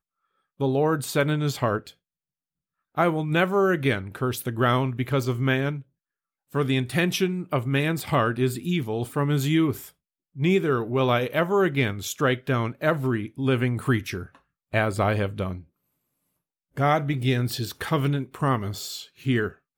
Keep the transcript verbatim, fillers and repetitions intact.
The Lord said in his heart, I will never again curse the ground because of man, for the intention of man's heart is evil from his youth. Neither will I ever again strike down every living creature, as I have done. God begins his covenant promise here.